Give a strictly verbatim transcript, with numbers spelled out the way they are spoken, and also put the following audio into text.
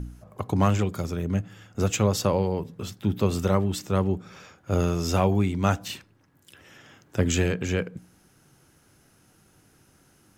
ako manželka zrejme, začala sa o túto zdravú stravu zaujímať. Takže že